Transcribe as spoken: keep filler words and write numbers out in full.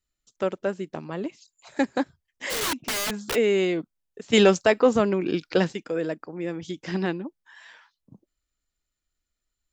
tortas y tamales, que es, eh, si los tacos son un- el clásico de la comida mexicana, ¿no?